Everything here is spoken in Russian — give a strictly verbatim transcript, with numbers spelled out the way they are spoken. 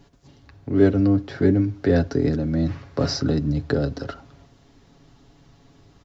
вернуть фильм пятый элемент последний кадр